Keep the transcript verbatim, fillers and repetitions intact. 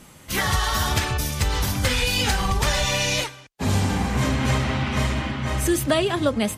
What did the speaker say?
សួស្តីអស់លោកអ្នក